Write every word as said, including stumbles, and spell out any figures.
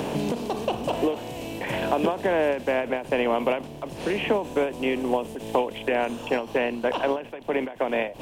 Look, I'm not going to badmouth anyone, but I'm, I'm pretty sure Bert Newton wants to torch down Channel ten, but unless they put him back on air.